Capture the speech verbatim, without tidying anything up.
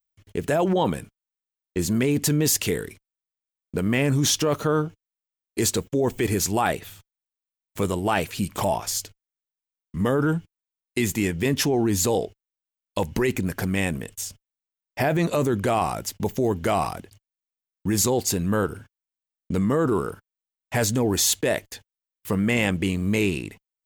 If that woman is made to miscarry, the man who struck her is to forfeit his life for the life he cost. Murder is the eventual result of breaking the commandments. Having other gods before God results in murder. The murderer has no respect for man being made